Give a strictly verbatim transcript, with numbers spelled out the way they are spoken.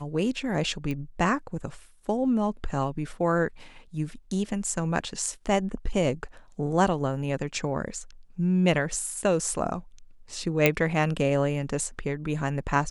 I'll wager I shall be back with a full milk pail before you've even so much as fed the pig, let alone the other chores. Men are so slow." She waved her hand gaily and disappeared behind the pasture